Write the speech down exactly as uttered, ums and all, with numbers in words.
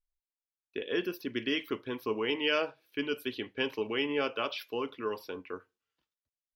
Der älteste Beleg für Pennsylvania findet sich im Pennsylvania Dutch Folklore Center.